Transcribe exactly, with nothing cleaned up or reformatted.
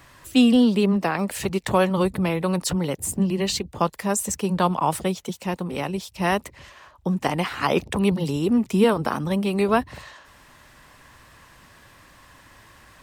Vielen lieben Dank für die tollen Rückmeldungen zum letzten Leadership-Podcast. Es ging da um Aufrichtigkeit, um Ehrlichkeit, um deine Haltung im Leben, dir und anderen gegenüber.